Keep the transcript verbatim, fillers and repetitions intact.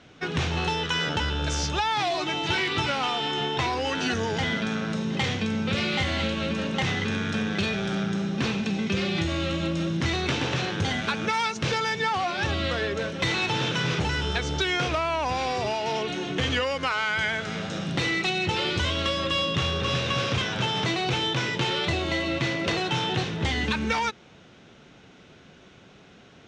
slowly creeping up on you. I know it's still in your head, baby, and still all in your mind. I know it.